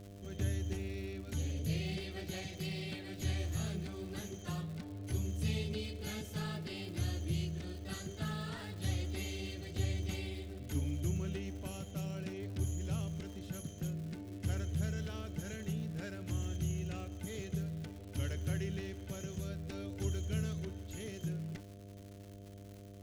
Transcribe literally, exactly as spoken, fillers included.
जय देव जय देव जय देव जय हनुमंता तुमचे निप्रसादे नभिकृतांता जय देव जय देव दुमदुमली पाताळे उठिला प्रतिशब्द थरथरला धरणी धर्मानीला खेद कडकडीले पर्वत उडगण उच्छेद